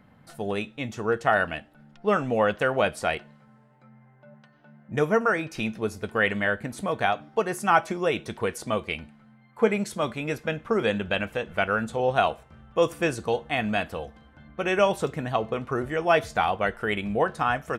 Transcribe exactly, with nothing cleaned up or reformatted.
successfully into retirement. Learn more at their website. November eighteenth was the Great American Smokeout, but it's not too late to quit smoking. Quitting smoking has been proven to benefit veterans' whole health, both physical and mental. But it also can help improve your lifestyle by creating more time for